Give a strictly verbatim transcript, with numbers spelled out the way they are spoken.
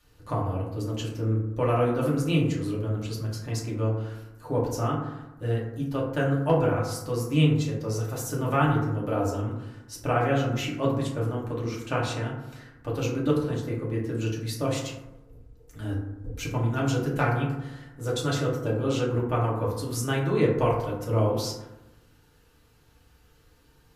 Connor, to znaczy w tym polaroidowym zdjęciu zrobionym przez meksykańskiego chłopca. I to ten obraz, to zdjęcie, to zafascynowanie tym obrazem sprawia, że musi odbyć pewną podróż w czasie po to, żeby dotknąć tej kobiety w rzeczywistości. Przypominam, że Titanic zaczyna się od tego, że grupa naukowców znajduje portret Rose